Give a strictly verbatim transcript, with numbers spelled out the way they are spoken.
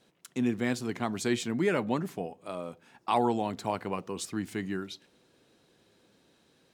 in advance of the conversation, and we had a wonderful uh, hour-long talk about those three figures.